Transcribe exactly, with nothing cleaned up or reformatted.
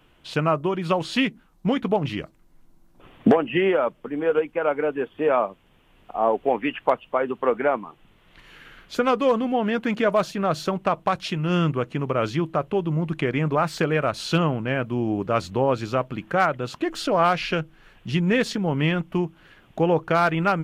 Senador Isalci, muito bom dia. Bom dia. Primeiro aí quero agradecer a, ao convite de participar aí do programa. Senador, no momento em que a vacinação está patinando aqui no Brasil, está todo mundo querendo a aceleração, né, do, das doses aplicadas, o que, que o senhor acha de, nesse momento, colocarem na